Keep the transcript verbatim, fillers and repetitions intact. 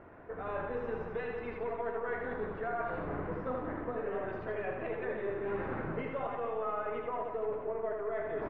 Uh, this is Vince. He's one of our directors, and Josh is so excited on this train. I think there he is. He's also uh, he's also one of our directors.